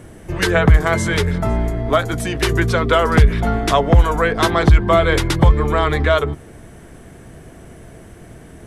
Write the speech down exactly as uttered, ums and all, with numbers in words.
We having hot shit. Like the T V, bitch, I'm direct. I wanna rate, I might just buy that. Fucked around and got a